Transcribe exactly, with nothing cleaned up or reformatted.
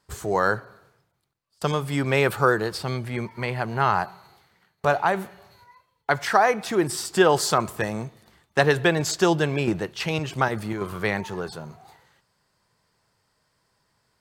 before. Some of you may have heard it, some of you may have not. But I've I've tried to instill something that has been instilled in me that changed my view of evangelism.